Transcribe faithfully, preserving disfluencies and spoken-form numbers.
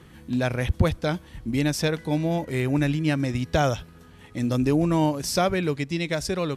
la respuesta viene a ser como eh, una línea meditada, en donde uno sabe lo que tiene que hacer o lo